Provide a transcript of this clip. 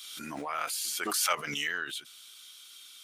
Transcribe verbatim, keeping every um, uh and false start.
in the last six, seven years.